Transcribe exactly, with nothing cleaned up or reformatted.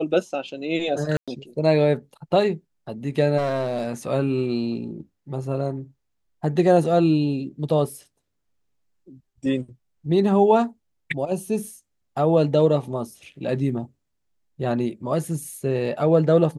بس عشان ايه اسخنك ماشي يعني. انا جاوبت. طيب هديك انا سؤال مثلا، هديك انا سؤال متوسط. دين. مين هو مؤسس اول دولة في مصر القديمة؟ يعني مؤسس آه، اول دولة في